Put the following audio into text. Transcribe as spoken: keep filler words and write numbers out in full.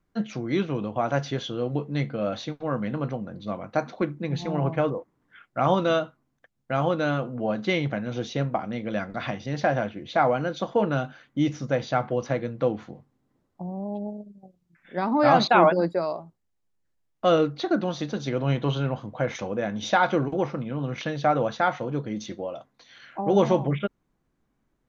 那煮一煮的话，它其实味那个腥味儿没那么重的，你知道吧？它会那个腥味儿会飘哦，走。然后呢，然后呢，我建议反正是先把那个两个海鲜下下去，下完了之后呢，依次再下菠菜跟豆腐，哦，然后然后要煮下完多久？呃这个东西这几个东西都是那种很快熟的呀。你虾就如果说你用的是生虾的话，虾熟就可以起锅了。如果说不哦，是